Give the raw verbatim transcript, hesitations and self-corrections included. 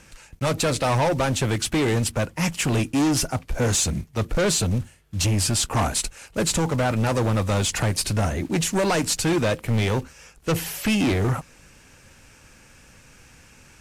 Not just a whole bunch of experience, but actually is a person. The person, Jesus Christ. Let's talk about another one of those traits today, which relates to that, Camille, the fear